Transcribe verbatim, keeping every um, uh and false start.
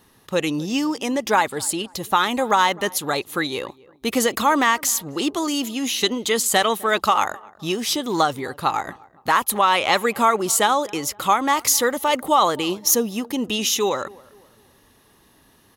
putting you in the driver's seat to find a ride that's right for you. Because at CarMax, we believe you shouldn't just settle for a car. You should love your car. That's why every car we sell is CarMax certified quality, so you can be sure.